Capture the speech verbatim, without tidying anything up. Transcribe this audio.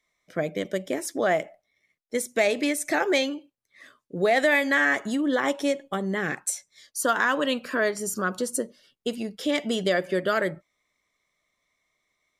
pregnant. But guess what? This baby is coming, whether or not you like it or not. So I would encourage this mom just to, if you can't be there, if your daughter